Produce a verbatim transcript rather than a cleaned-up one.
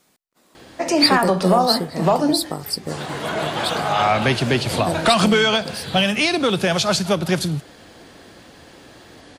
dertien graden op de Wallen. Wadden. Ah, een beetje, beetje flauw. Kan gebeuren, maar in een eerder bulletin was Astrid wat betreft